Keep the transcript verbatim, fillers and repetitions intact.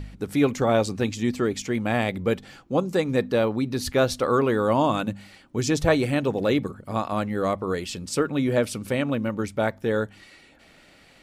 the field trials and things you do through Extreme Ag. But one thing that uh, we discussed earlier on was just how you handle the labor uh, on your operation. Certainly you have some family members back there.